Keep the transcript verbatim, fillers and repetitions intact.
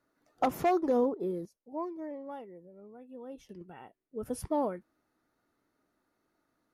A fungo is longer and lighter than a regulation bat, with a smaller.